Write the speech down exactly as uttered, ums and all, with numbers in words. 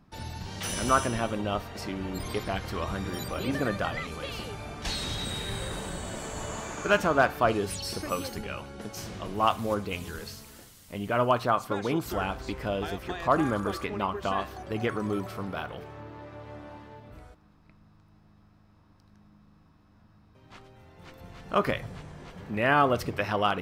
I'm not going to have enough to get back to one hundred, but he's going to die anyways. But that's how that fight is supposed to go. It's a lot more dangerous. And you got to watch out for Wing Flap, because if your party members get knocked off, they get removed from battle. Okay, now let's get the hell out of here.